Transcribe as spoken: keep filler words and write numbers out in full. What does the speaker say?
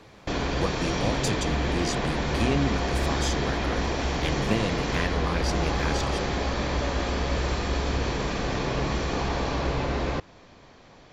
What we ought to do is begin with the fossil record and then analyzing it as a whole.